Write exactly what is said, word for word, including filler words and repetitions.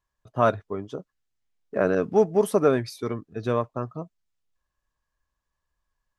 tarih boyunca. Yani bu Bursa demek istiyorum e, cevap kanka.